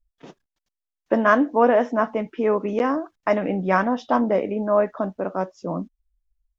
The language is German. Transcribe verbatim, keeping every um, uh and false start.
Benannt wurde es nach den Peoria, einem Indianerstamm der Illinois-Konföderation.